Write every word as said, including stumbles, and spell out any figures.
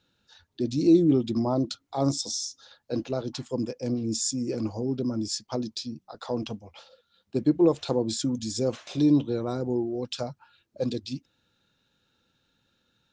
The D A will demand answers and clarity from the M E C and hold the municipality accountable. The people of Thaba Bosiu deserve clean, reliable water, and the D